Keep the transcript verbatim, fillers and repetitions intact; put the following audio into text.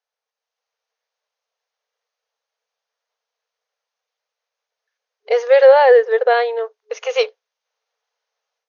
Es verdad, es verdad, y no. Es que sí,